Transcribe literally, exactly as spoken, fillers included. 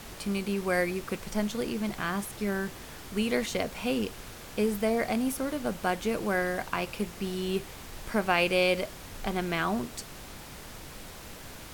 opportunity where you could potentially even ask your leadership, hey, is there any sort of a budget where I could be provided an amount